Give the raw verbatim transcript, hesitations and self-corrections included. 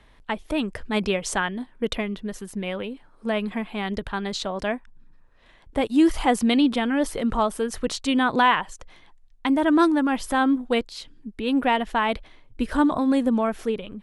"I think, my dear son," returned Missus Maylie, laying her hand upon his shoulder, "that youth has many generous impulses which do not last, and that among them are some which, being gratified, become only the more fleeting.